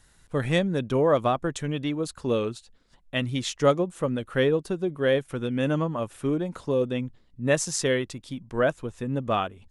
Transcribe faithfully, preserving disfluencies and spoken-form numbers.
For him the door of opportunity was closed, and he struggled from the cradle to the grave for the minimum of food and clothing necessary to keep breath within the body.